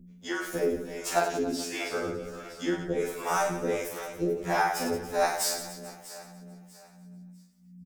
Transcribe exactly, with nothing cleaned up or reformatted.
Your faith touches the earth. Your faith, my faith, impacts and affects.